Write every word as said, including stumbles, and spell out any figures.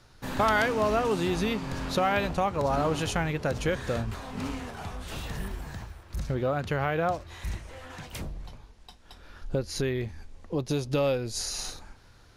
Alright, well that was easy. Sorry I didn't talk a lot. I was just trying to get that drift done. Here we go, enter hideout. Let's see what this does.